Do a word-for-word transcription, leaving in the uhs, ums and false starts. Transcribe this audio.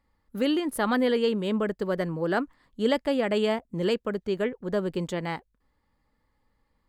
வில்லின் சமநிலையை மேம்படுத்துவதன் மூலம் இலக்கை அடைய நிலைப்படுத்திகள் உதவுகின்றன.